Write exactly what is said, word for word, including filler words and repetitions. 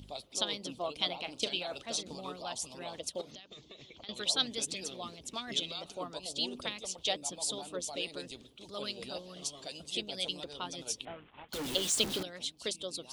Signs of volcanic activity are present more or less throughout its whole depth, and for some distance along its margin in the form of steam cracks, jets of sulfurous vapor, glowing cones, accumulating deposits of acicular crystals of